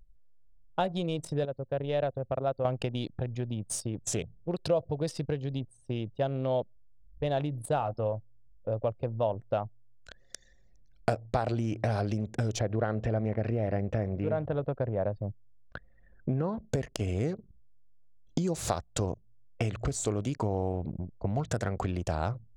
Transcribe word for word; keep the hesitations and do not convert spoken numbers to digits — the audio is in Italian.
Agli inizi della tua carriera tu hai parlato anche di pregiudizi. Sì. Purtroppo questi pregiudizi ti hanno penalizzato eh, qualche volta? Uh, parli uh, cioè durante la mia carriera, intendi? Durante la tua carriera, sì. No, perché io ho fatto, e questo lo dico con molta tranquillità,